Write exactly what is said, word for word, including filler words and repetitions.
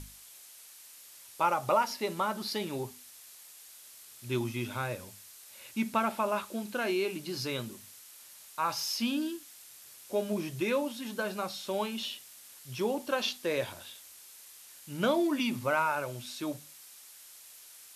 para blasfemar do Senhor, Deus de Israel, e para falar contra ele, dizendo: assim como os deuses das nações de outras terras não livraram seu